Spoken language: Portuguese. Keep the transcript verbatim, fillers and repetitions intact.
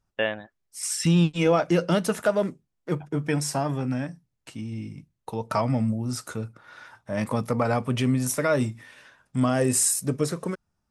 É, né? Sim, eu, eu- antes eu ficava, eu, eu pensava, né, que colocar uma música é, enquanto eu trabalhava podia me distrair. Mas depois que eu